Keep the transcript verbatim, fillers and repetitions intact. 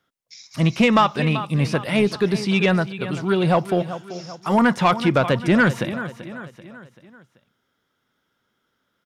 And he came up and he, and he said, hey, it's good to see you again. That, that was really helpful. I want to talk to you about that dinner thing.